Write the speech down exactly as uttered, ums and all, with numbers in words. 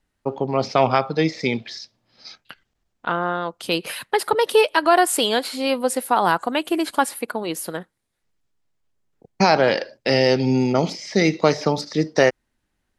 Locomoção rápida e simples. Ah, ok. Mas como é que, agora sim, antes de você falar, como é que eles classificam isso, né? Cara, é, não sei quais são os critérios.